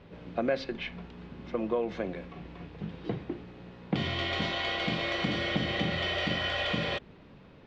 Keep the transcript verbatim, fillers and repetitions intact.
A message from Goldfinger.